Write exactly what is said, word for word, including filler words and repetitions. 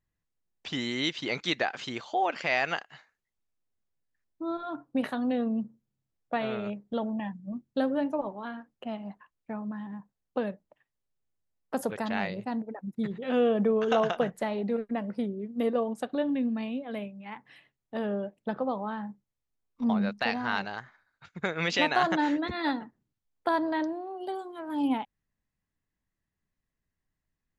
ผีผีอังกฤษอะผีโคตรแค้นอะเออมีครั้งหนึ่งไปเออลงหนังแล้วเพื่อนก็บอกว่าแกเรามาเปิดประสบเปิดใจการณ์ใหม่ด้วยการดูหนังผีเออดูเราเปิดใจดูหนังผีในโรงสักเรื่องหนึ่งไหมอะไรอย่างเงี้ยเออแล้วก็บอกว่าอืมของจะแตก็ได้กหานะไม่ใช่นะแล้วตอนนั้นน่ะตอนนั้นเรื่องอะไรอ่ะ